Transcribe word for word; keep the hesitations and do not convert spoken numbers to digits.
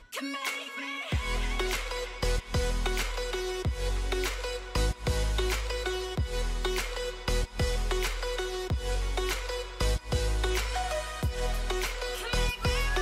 can make me.